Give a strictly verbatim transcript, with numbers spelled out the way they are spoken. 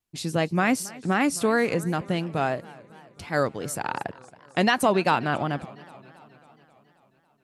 She's like, my my story is nothing but terribly sad. And that's all we got in that one episode.